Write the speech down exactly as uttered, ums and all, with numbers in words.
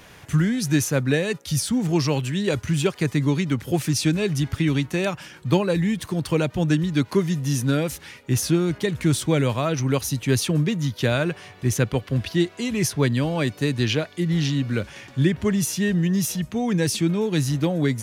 Plus des sablettes qui s'ouvrent aujourd'hui à plusieurs catégories de professionnels dits prioritaires dans la lutte contre la pandémie de covid dix-neuf, et ce, quel que soit leur âge ou leur situation médicale. Les sapeurs-pompiers et les soignants étaient déjà éligibles. Les policiers municipaux ou nationaux résidant ou exerçant